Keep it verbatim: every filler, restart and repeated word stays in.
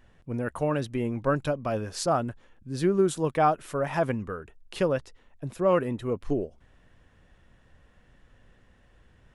When their corn is being burnt up by the sun, the Zulus look out for a heaven bird, kill it, and throw it into a pool.